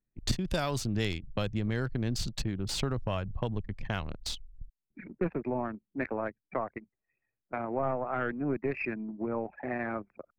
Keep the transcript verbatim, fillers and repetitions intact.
two thousand eight by the American Institute of Certified Public Accountants. This is Lauren Nicolai talking. Uh, while our new edition will have